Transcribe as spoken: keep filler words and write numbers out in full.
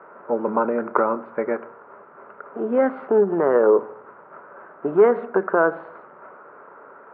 All the money and grants they get? Yes and no. Yes, because